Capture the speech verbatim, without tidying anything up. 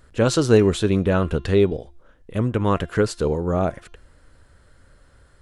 Just as they were sitting down to table, M. de Monte Cristo arrived.